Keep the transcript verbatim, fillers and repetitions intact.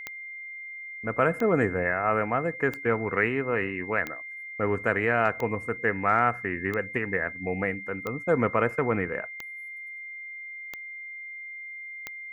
Me parece buena idea, además de que estoy aburrido y bueno, me gustaría conocerte más y divertirme al momento, entonces me parece buena idea.